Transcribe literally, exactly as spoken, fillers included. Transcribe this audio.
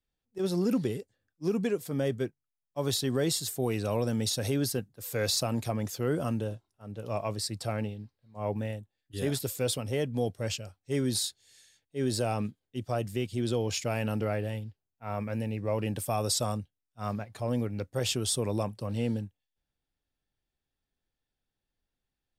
There was a little bit, a little bit for me, but obviously Reece is four years older than me, so he was the, the first son coming through under under like obviously Tony and, and my old man. So yeah. He was the first one. He had more pressure. He was he was um he played Vic. He was all Australian under eighteen, um, and then he rolled into father son um, at Collingwood, and the pressure was sort of lumped on him. And